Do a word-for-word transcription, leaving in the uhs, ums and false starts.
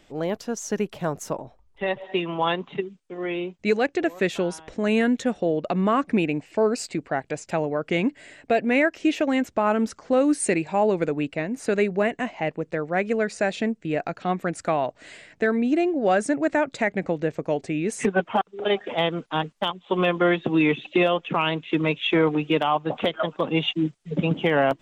Atlanta City Council. Testing one, two, three. The elected officials plan to hold a mock meeting first to practice teleworking, but Mayor Keisha Lance Bottoms closed City Hall over the weekend, so they went ahead with their regular session via a conference call. Their meeting wasn't without technical difficulties. To the public and uh, council members, we are still trying to make sure we get all the technical issues taken care of.